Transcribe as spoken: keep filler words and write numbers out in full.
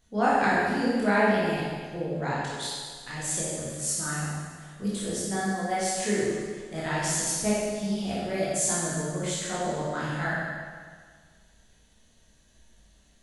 "What are you driving at, Old Rogers?" I said with a smile, which was none the less true that I suspected he had read some of the worst trouble of my heart.